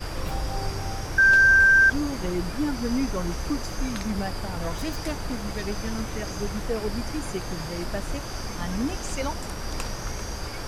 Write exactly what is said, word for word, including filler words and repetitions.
Bonjour et bienvenue dans les coups de fil du matin. Alors j'espère que vous allez bien, chers auditeurs, auditrices, et que vous avez passé un excellent